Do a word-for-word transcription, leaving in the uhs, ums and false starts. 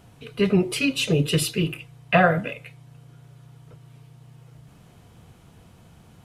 It didn't teach me to speak Arabic.